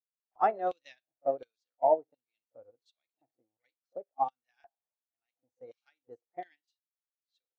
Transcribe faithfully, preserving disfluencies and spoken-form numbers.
I know that photos are always going to be in photos, so I can actually right click on that and I can say hide this parent. So